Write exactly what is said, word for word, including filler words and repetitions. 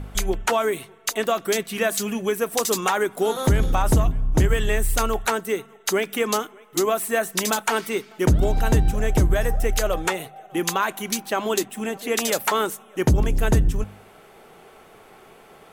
You will worry. Endo grand chile sulu weze photo marry go grand passer. Maryland Sano Kante. Grand Kema. River says Nima Kante. The bon kind of tune get ready to take care of man. The mark be chamo the tune cheering your fans. The pommy kind of tune.